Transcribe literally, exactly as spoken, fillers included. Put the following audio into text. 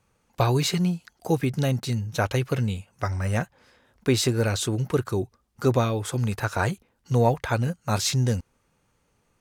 बावैसोनि Covid nineteen जाथायफोरनि बांनाया बैसोगोरा सुबुंफोरखौ गोबाव समनि थाखाय न'आव थानो नारसिनदों।